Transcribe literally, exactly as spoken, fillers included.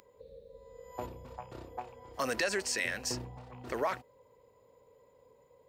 On the desert sands, the rock